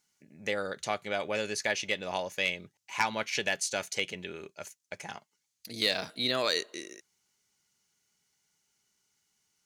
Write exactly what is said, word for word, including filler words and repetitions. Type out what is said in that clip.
they're talking about whether this guy should get into the Hall of Fame, how much should that stuff take into a- account? Yeah, you know, it, it,